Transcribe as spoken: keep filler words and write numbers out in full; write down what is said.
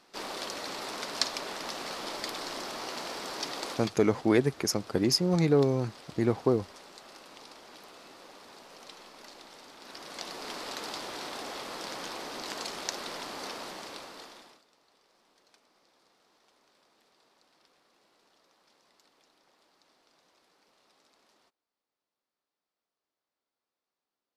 Tanto los juguetes que son carísimos y los, y los juegos.